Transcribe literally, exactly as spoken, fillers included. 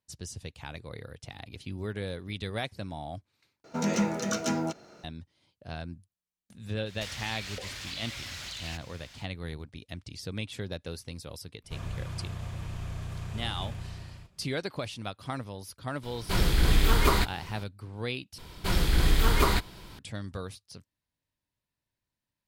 specific category or a tag. If you were to redirect them all, um, um, the that tag would just be empty, uh, or that category would be empty. So make sure that those things also get taken care of too. Now, to your other question about carnivals, carnivals uh, have a great return bursts of